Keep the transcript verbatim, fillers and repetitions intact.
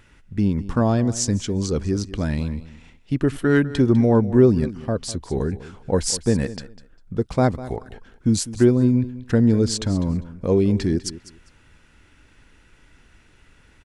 Being prime essentials of his playing, he preferred to the more brilliant harpsichord or spinet the clavichord, whose thrilling, tremulous tone, owing to its